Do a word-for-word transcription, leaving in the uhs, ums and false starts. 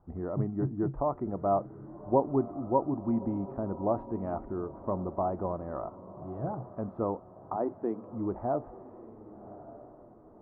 here. I mean, you're you're talking about what would what would we be kind of lusting after from the bygone era? Yeah. And so I think you would have